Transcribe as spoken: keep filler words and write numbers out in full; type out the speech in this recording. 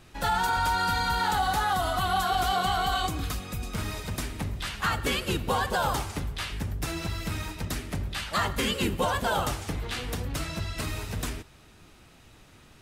Ating iboto! Ating iboto!